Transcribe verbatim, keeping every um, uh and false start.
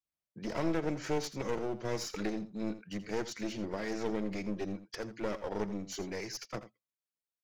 Die anderen Fürsten Europas lehnten die päpstlichen Weisungen gegen den Templerorden zunächst ab.